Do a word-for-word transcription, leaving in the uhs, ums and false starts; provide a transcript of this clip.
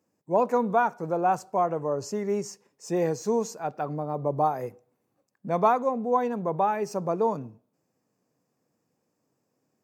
Welcome back to the last part of our series, Si Jesus at ang mga babae. Nabago ang buhay ng babae sa balon.